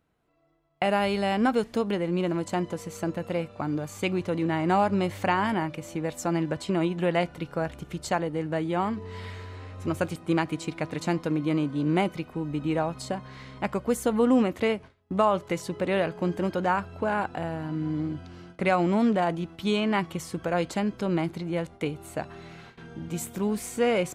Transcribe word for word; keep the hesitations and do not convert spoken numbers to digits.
Era il nove ottobre del millenovecentosessantatré quando, a seguito di una enorme frana che si versò nel bacino idroelettrico artificiale del Vajont, sono stati stimati circa trecento milioni di metri cubi di roccia. Ecco, questo volume tre volte superiore al contenuto d'acqua ehm, creò un'onda di piena che superò i cento metri di altezza. Distrusse e